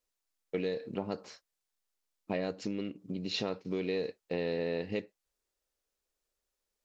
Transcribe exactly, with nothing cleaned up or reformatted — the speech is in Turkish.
Böyle rahat, hayatımın gidişatı böyle e, hep